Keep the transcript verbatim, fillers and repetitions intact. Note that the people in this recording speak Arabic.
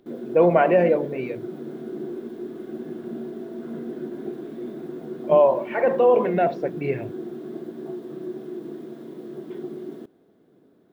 بتداوم عليها يوميا. اه، حاجه تطور من نفسك بيها.